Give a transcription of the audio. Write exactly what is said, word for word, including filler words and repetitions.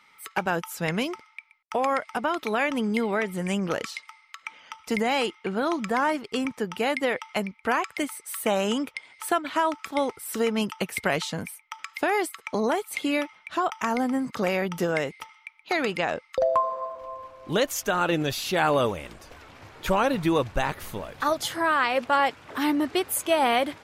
about swimming or about learning new words in English. Today, we'll dive in together and practice saying some helpful swimming expressions. First, let's hear how Alan and Claire do it. Here we go. Let's start in the shallow end. Try to do a back float. I'll try, but I'm a bit scared.